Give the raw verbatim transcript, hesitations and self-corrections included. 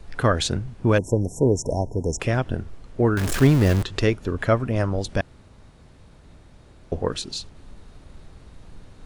Carson, who had from the first acted as captain, ordered three men to take the recovered animals back to the horses.